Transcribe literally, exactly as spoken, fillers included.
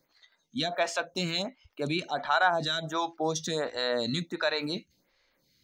यह कह सकते हैं कि अभी अठारह हजार जो पोस्ट नियुक्त करेंगे